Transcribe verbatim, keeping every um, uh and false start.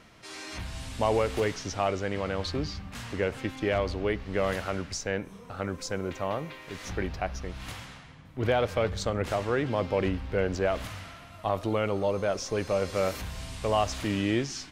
My work week's as hard as anyone else's. We go fifty hours a week and going one hundred percent, one hundred percent of the time. It's pretty taxing. Without a focus on recovery, my body burns out. I've learned a lot about sleep over the last few years.